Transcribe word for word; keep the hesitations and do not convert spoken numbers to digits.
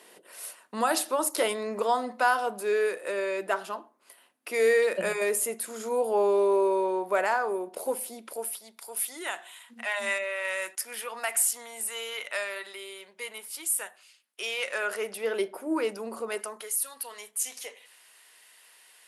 Moi, je pense qu'il y a une grande part de, euh, d'argent, que euh, c'est toujours au, voilà, au profit, profit, profit, euh, toujours maximiser euh, les bénéfices et euh, réduire les coûts et donc remettre en question ton éthique